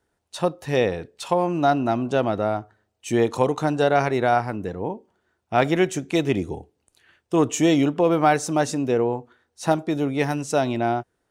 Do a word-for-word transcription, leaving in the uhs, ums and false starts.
첫 해 처음 난 남자마다 주의 거룩한 자라 하리라 한 대로 아기를 주께 드리고 또 주의 율법에 말씀하신 대로 산비둘기 한 쌍이나